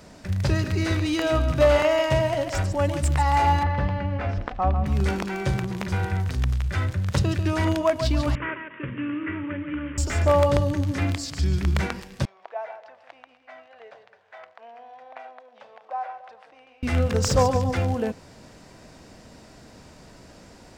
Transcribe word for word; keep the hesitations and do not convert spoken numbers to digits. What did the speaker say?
to give your best when it's asked of you, to do what you have to do when you're supposed to. You've got to feel it, mm, you've got to feel the soul.